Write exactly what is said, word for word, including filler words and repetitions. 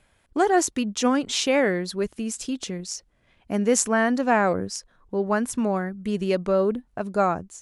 Let us be joint sharers with these teachers, and this land of ours will once more be the abode of gods.